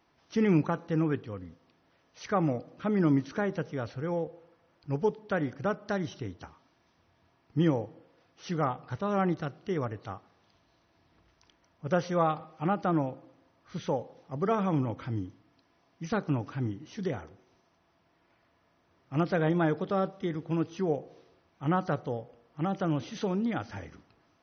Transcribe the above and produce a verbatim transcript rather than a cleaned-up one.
地に向かって述べており、しかも神の御使いたちがそれを登ったり下ったりしていた。見よ、主が傍らに立って言われた。私はあなたの父祖アブラハムの神、イサクの神、主である。あなたが今横たわっているこの地をあなたとあなたの子孫に与える。